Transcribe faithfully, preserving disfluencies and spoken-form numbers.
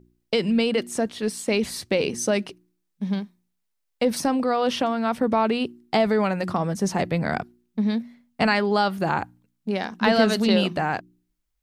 it made it such a safe space. Like, mm-hmm. if some girl is showing off her body, everyone in the comments is hyping her up. Mm-hmm. And I love that. Yeah, I love it too. Because we need that.